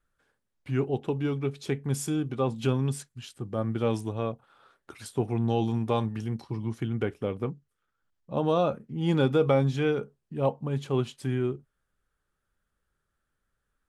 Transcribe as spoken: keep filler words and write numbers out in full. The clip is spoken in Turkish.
Bir otobiyografi çekmesi biraz canımı sıkmıştı. Ben biraz daha Christopher Nolan'dan bilim kurgu film beklerdim. Ama yine de bence yapmaya çalıştığı